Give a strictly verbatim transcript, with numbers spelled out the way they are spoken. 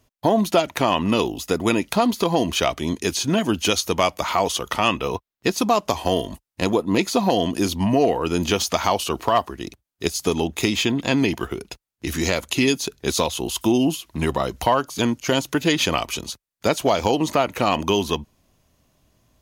Homes dot com knows that when it comes to home shopping, it's never just about the house or condo. It's about the home. And what makes a home is more than just the house or property. It's the location and neighborhood. If you have kids, it's also schools, nearby parks, and transportation options. That's why Homes dot com goes above